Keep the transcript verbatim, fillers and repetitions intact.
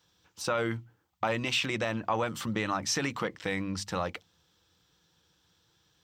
So I initially then, I went from being like silly quick things to like